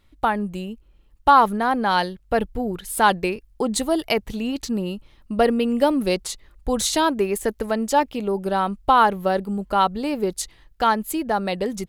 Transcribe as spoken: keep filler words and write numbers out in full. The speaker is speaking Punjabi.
ਪਣ ਦੀ ਭਾਵਨਾ ਨਾਲ ਭਰਪੂਰ ਸਾਡੇ ਉੱਜਵਲ ਐਥਲੀਟ ਨੇ ਬਰਮਿੰਘਮ ਵਿੱਚ ਪੁਰਸ਼ਾਂ ਦੇ ਸਤਵੰਜਾ ਕਿਲੋਗ੍ਰਾਮ ਭਾਰ ਵਰਗ ਮੁਕਾਬਲੇ ਵਿੱਚ ਕਾਂਸੀ ਦਾ ਮੈਡਲ ਜਿੱਤਿਆ।